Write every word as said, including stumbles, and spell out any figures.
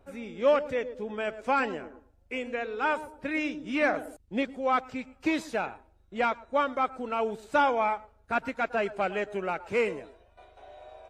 yote tumefanya in the last three years ni kuhakikisha ya kwamba kuna usawa katika taifa letu la Kenya.